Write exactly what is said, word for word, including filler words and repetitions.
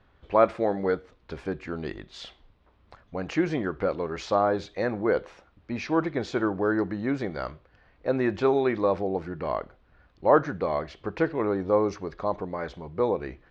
Platform width to fit your needs. When choosing your pet loader size and width, be sure to consider where you'll be using them and the agility level of your dog. Larger dogs, particularly those with compromised mobility,